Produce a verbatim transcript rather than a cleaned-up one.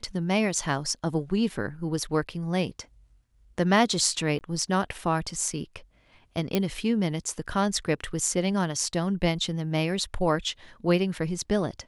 to the mayor's house of a weaver who was working late. The magistrate was not far to seek, and in a few minutes the conscript was sitting on a stone bench in the mayor's porch waiting for his billet.